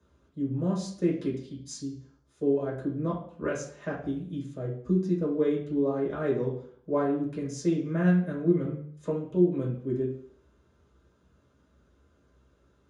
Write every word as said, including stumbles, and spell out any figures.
You must take it, Hipsy, for I could not rest happy if I put it away to lie idle while we can save men and women from torment with it.